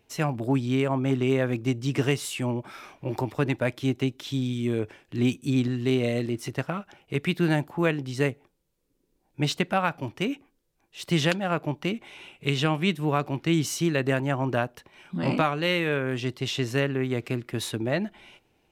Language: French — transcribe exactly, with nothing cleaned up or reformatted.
C'est embrouillé, emmêlé, avec des digressions. On ne comprenait pas qui était qui, euh, les ils, les elles, et cetera. Et puis tout d'un coup, elle disait « Mais je ne t'ai pas raconté, je ne t'ai jamais raconté, et j'ai envie de vous raconter ici la dernière en date. Ouais. » On parlait, euh, j'étais chez elle il y a quelques semaines,